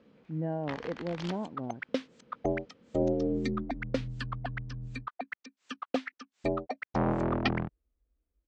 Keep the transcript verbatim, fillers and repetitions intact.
No, it was not luck.